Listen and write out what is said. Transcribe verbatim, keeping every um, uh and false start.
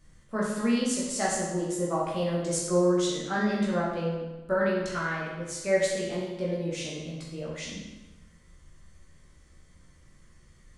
For three successive weeks, the volcano disgorged an uninterrupted burning tide with scarcely any diminution into the ocean.